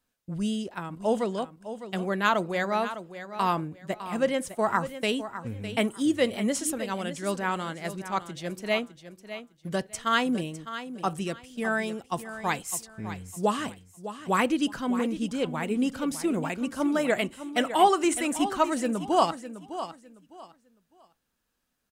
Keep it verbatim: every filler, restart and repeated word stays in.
we um, overlook and we're not aware of um, the evidence for our faith. Mm-hmm. And even, and this is something I want to drill down on as we talk to Jim today, the timing of the appearing of Christ. Mm-hmm. Why? Why did he come when he did? Why didn't he come sooner? Why didn't he come later? And, and all of these things he covers in the book.